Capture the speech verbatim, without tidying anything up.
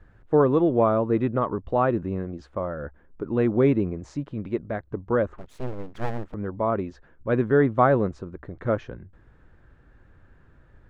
For a little while they did not reply to the enemy's fire, but lay waiting and seeking to get back the breath which seemed drawn from their bodies by the very violence of the concussion.